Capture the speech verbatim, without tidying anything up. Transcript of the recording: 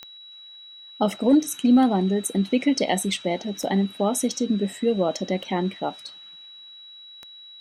Aufgrund des Klimawandels entwickelte er sich später zu einem vorsichtigen Befürworter der Kernkraft.